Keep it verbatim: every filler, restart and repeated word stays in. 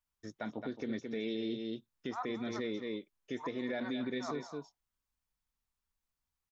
Pues, tampoco es que me esté, que esté, no sé, que esté generando ingresos